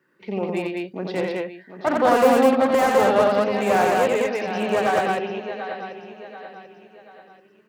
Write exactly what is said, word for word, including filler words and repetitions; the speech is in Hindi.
थी मूवी मुझे। और बॉलीवुड में तो यार बहुत सी मूवी आ रही है, वेब सीरीज आ रही है।